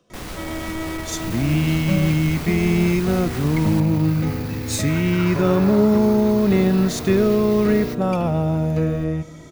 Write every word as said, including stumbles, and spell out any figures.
Sleepy lagoon, see the moon in still reply.